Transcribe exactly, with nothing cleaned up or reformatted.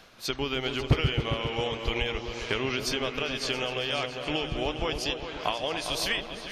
se bude među prvima u ovom turniru, jer Užice ima tradicionalno jak klub u odbojci, a oni su svi